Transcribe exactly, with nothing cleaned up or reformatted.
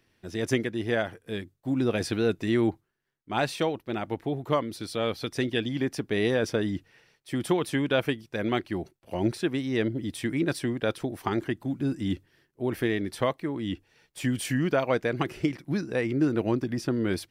Altså jeg tænker, det her øh, guldet reserveret, det er jo meget sjovt, men apropos hukommelse, så, så tænker jeg lige lidt tilbage. Altså i tyve toogtyve, der fik Danmark jo bronze V M. I tyve enogtyve, der tog Frankrig guldet i O L-finalen i Tokyo. I tyve tyve, der røg Danmark helt ud af indledende runde, ligesom